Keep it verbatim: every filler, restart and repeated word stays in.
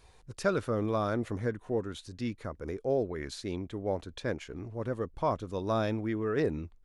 The telephone line from headquarters to D Company always seemed to want attention, whatever part of the line we were in.